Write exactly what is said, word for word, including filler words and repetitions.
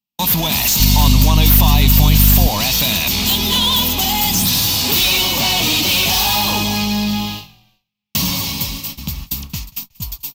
Northwest on one oh five point four F M. The Northwest Real Radio.